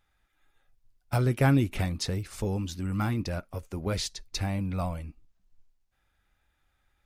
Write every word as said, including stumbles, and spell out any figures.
Allegheny County forms the remainder of the west town line.